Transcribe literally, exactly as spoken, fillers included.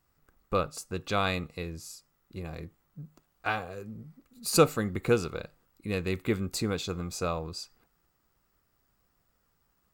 but the giant is, you know, uh, suffering because of it. You know, they've given too much of themselves.